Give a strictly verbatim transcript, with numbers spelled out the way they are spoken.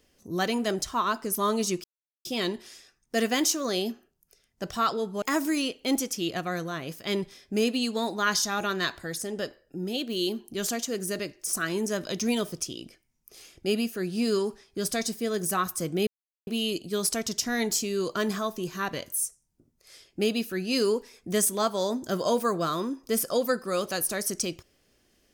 letting them talk as long as you can. But eventually, the pot will boil every entity of our life. And maybe you won't lash out on that person, but maybe you'll start to exhibit signs of adrenal fatigue. Maybe for you, you'll start to feel exhausted. Maybe Maybe you'll start to turn to unhealthy habits. Maybe for you, this level of overwhelm, this overgrowth that starts to take